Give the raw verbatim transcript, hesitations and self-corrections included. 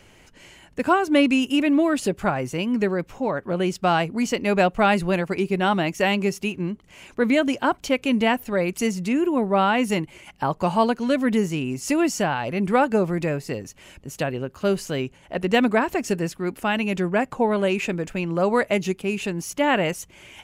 The cause may be even more surprising. The report released by recent Nobel Prize winner for economics Angus Deaton revealed the uptick in death rates is due to a rise in alcoholic liver disease, suicide, and drug overdoses. The study looked closely at the demographics of this group, finding a direct correlation between lower education status